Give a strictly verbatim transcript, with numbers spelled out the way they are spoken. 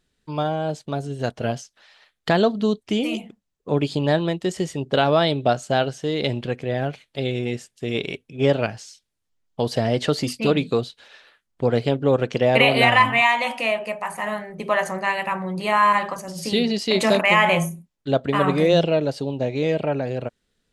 más, más desde atrás. Call of Duty Sí. originalmente se centraba en basarse en recrear eh, este, guerras, o sea, hechos Sí. históricos. Por ejemplo, Cre- recrearon Guerras la... reales que, que pasaron, tipo la Segunda Guerra Mundial, cosas Sí, sí, así. sí, Hechos exacto. reales. La Primera Ah, ok. Guerra, la Segunda Guerra, la Guerra.